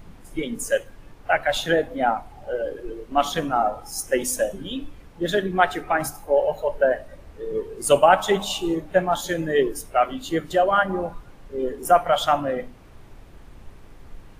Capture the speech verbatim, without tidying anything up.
pięćset. Taka średnia maszyna z tej serii. Jeżeli macie Państwo ochotę zobaczyć te maszyny, sprawdzić je w działaniu, zapraszamy